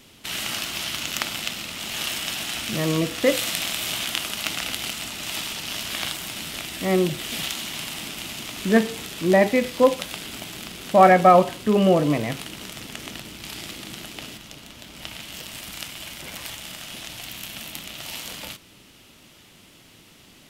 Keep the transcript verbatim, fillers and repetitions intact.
and mix it, and just let it cook for about two more minutes.